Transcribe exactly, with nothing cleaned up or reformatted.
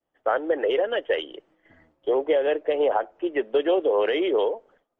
स्थान में नहीं रहना चाहिए, क्योंकि अगर कहीं हक की जद्दोजहद हो रही हो